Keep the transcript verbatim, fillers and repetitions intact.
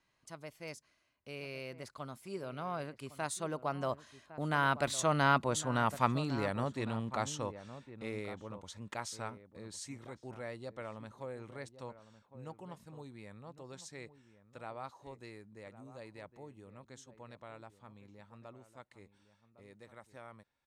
Muchas veces eh, desconocido, ¿no? Quizás solo cuando una persona, pues una familia, ¿no? Tiene un caso, eh, bueno, pues en casa, eh, sí recurre a ella, pero a lo mejor el resto no conoce muy bien, ¿no? Todo ese trabajo de, de ayuda y de apoyo, ¿no? Que supone para las familias andaluzas que, eh, desgraciadamente...